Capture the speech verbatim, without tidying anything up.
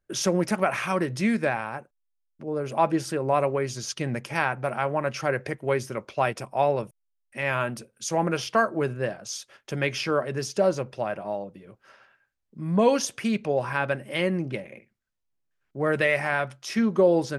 so when we talk about how to do that, well, there's obviously a lot of ways to skin the cat, but I want to try to pick ways that apply to all of them. And so I'm going to start with this to make sure this does apply to all of you. Most people have an end game where they have two goals in